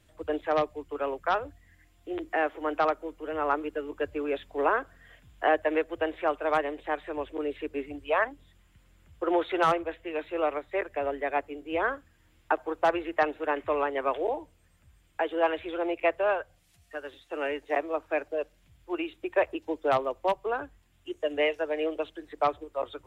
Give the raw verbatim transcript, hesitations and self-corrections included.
potenciar la cultura local, fomentar la cultura en l'àmbit educatiu i escolar, també potenciar el treball en xarxa amb els municipis indians, promocionar la investigació i la recerca del llegat indià, aportar visitants durant tot l'any a Begur, ajudant així una miqueta que desestacionalitzem l'oferta turística i cultural del poble i també esdevenir un dels principals motors econòmics.